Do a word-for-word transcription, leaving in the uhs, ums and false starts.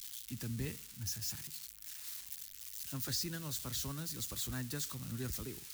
i també necessari. Em fascinen les persones i els personatges com la Núria Feliu,